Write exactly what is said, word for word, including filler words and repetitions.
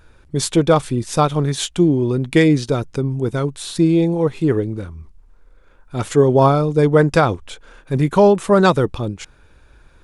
Mister Duffy sat on his stool and gazed at them without seeing or hearing them. After a while they went out, and he called for another punch.